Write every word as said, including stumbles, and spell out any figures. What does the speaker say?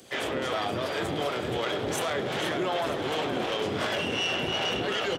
Nah, no, it's more than forty. It's like, you don't want to ruin it though, man. I can do